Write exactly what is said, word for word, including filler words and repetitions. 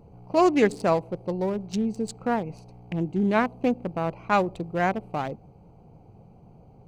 Clothe yourself with the Lord Jesus Christ, and do not think about how to gratify